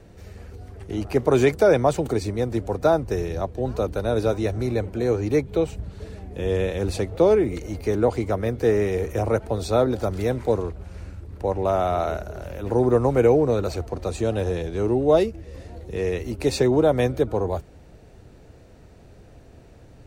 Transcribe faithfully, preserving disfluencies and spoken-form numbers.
y que proyecta además un crecimiento importante, apunta a tener ya diez mil empleos directos eh, el sector y, y que lógicamente es responsable también por, por la, el rubro número uno de las exportaciones de, de Uruguay eh, y que seguramente por bastante